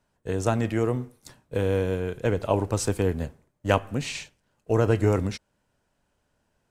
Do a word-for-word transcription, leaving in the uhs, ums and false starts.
E, zannediyorum e, evet Avrupa seferini yapmış, orada görmüş.